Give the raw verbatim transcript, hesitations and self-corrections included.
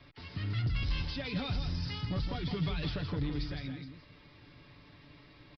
J Hus, I spoke to him about this record, he was saying